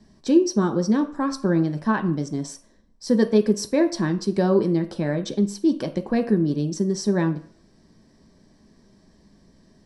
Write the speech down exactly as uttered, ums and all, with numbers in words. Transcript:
James Mott was now prospering in the cotton business, so that they could spare time to go in their carriage and speak at the Quaker meetings in the surrounding